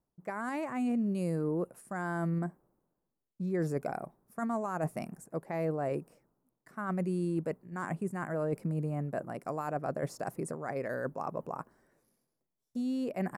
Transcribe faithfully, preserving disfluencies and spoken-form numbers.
guy I knew from years ago, from a lot of things, okay? Like comedy, but not, he's not really a comedian, but like a lot of other stuff. He's a writer, blah, blah, blah. He, and